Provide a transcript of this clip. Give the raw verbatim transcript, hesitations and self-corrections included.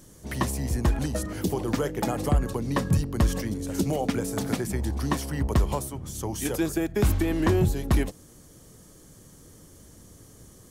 P Cs in at least. For the record, not drowning but knee deep in the streams. More blessings, cause they say the dream's free, but the hustle so separate. Jetzt ist es die Musik.